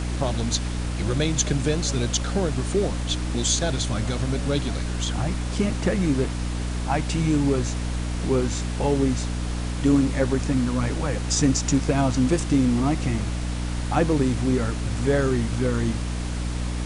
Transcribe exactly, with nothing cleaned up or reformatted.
problems, he remains convinced that its current reforms will satisfy government regulators. I can't tell you that I T U was, was always doing everything the right way. Since two thousand fifteen, when I came, I believe we are very, very